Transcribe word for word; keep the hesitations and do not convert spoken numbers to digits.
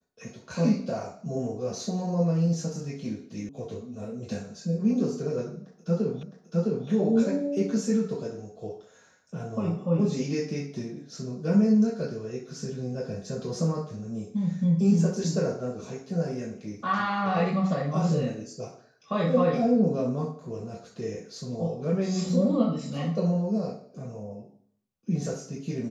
えっと、書いたものがそのまま印刷できるっていうことなみたいなんですね。Windows ってなんか例えば例えば行を Excel とかでもこうあの、はいはい、文字入れていってその画面の中では Excel の中にちゃんと収まってるのに、うんうんうん、印刷したらなんか入ってないやんけ。ああありますあります。あるじゃないですか。はいはい。ああいうのが Mac はなくてその画面に詰まったものがあの印刷できる。